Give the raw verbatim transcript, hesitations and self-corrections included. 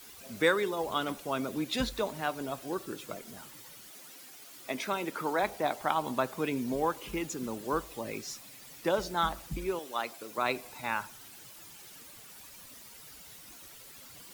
very low unemployment. We just don't have enough workers right now. And trying to correct that problem by putting more kids in the workplace does not feel like the right path